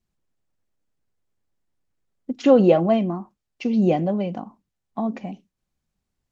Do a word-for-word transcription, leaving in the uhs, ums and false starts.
只有盐味吗？就是盐的味道。OK。